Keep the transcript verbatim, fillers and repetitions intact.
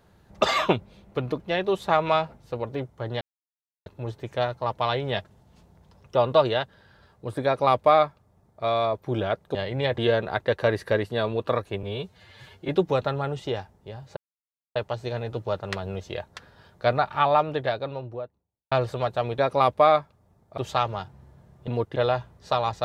bentuknya itu sama seperti banyak mustika kelapa lainnya. Contoh ya, mustika kelapa e, bulat, ya, ini ada ada garis-garisnya muter gini, itu buatan manusia ya. Saya pastikan itu buatan manusia. Karena alam tidak akan membuat hal semacam itu. Kelapa itu sama. Ini adalah salah satu